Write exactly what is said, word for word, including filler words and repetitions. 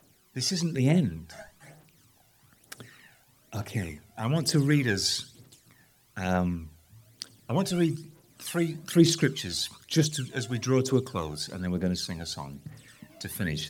This isn't the end. Okay, I want to read us, um, I want to read three three scriptures just to, as we draw to a close, and then we're going to sing a song to finish.